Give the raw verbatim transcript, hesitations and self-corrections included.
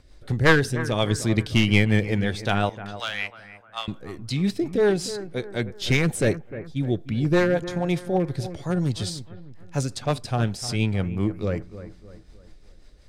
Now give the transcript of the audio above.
comparisons, obviously, to Keegan in, in their style of play. Um, do you think there's a, a chance that he will be there at twenty-four? Because part of me just has a tough time seeing him move, like